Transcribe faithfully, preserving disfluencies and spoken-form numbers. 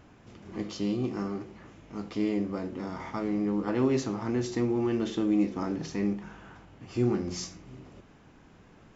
okay uh okay but uh how in the other ways of understand women also we need to understand humans